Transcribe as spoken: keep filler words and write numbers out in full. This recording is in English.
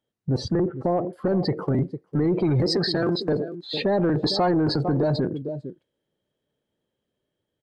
The snake fought frantically, making hissing sounds that shattered the silence of the desert.